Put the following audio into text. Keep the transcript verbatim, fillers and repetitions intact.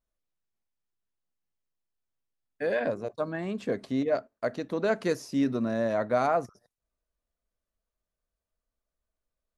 É, exatamente. Aqui, aqui tudo é aquecido, né? A gás.